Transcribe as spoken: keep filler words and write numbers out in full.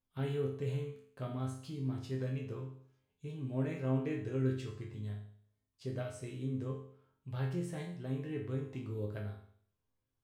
ᱟᱭᱳ, ᱛᱮᱦᱮᱧ ᱠᱟᱢᱟᱠᱥᱦᱤ ᱢᱟᱪᱮᱫᱟᱹᱱᱤ ᱫᱚ ᱤᱧ ᱢᱚᱬᱮ ᱨᱟᱣᱩᱱᱰᱼᱮ ᱫᱟᱹᱲ ᱦᱚᱪᱚ ᱠᱤᱫᱤᱧᱟ ᱪᱮᱫᱟᱜ ᱥᱮ ᱤᱧ ᱫᱚ ᱵᱷᱟᱜᱮ ᱥᱟᱹᱦᱤᱡ ᱞᱟᱭᱤᱱ ᱨᱮ ᱵᱟᱹᱧ ᱛᱤᱸᱜᱩ ᱟᱠᱟᱱᱟ ᱾